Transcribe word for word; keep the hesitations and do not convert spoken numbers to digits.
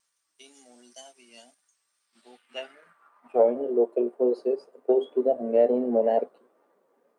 In Moldavia, Bogdan joined local forces opposed to the Hungarian monarchy.